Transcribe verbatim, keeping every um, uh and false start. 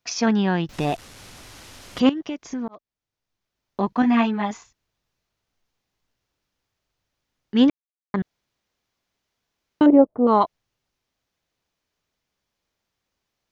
所において献血を行います。皆さんの協力を